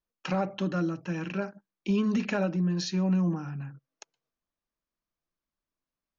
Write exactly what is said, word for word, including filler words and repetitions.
tratto dalla Terra, indica la dimensione umana.